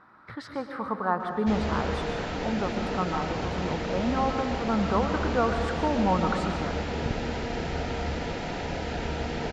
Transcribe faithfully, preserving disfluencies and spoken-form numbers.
Geschikt voor gebruiksbinnenshuis, omdat het kan leiden tot een opeenhoping van een dodelijke dosis koolmonoxide.